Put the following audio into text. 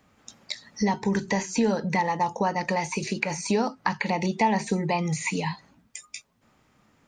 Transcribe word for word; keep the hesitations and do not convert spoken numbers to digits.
L'aportació de l'adequada classificació acredita la solvència.